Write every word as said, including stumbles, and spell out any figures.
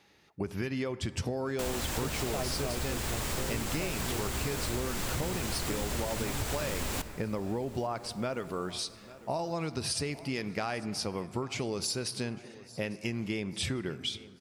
with video tutorials, virtual assistant, and games where kids learn coding skills while they play in the Roblox metaverse, all under the safety and guidance of a virtual assistant and in-game tutors.